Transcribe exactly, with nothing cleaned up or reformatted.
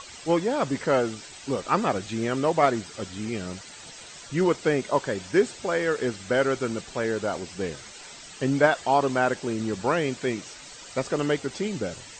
Well, yeah, because, look, I'm not a G M. Nobody's a G M. You would think, okay, this player is better than the player that was there. And that automatically in your brain thinks that's going to make the team better.